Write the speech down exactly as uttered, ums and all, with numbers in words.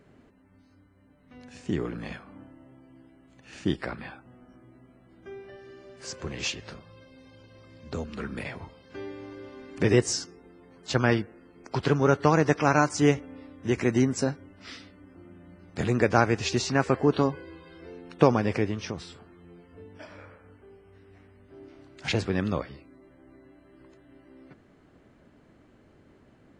Fiul meu, fiica mea, spune și tu, Domnul meu. Vedeți cea mai cutremurătoare declarație de credință? Pe lângă David, știți cine a făcut-o? Toma necredinciosul. Așa spunem noi.